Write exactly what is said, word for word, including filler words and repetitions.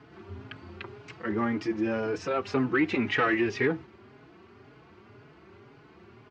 We're going to uh, set up some breaching charges here.